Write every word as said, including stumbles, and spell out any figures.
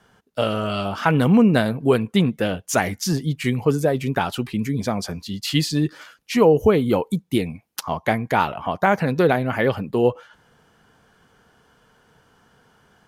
呃，他能不能稳定的载至一军，或是在一军打出平均以上的成绩，其实就会有一点好尴尬了哈。大家可能对蓝寅伦还有很多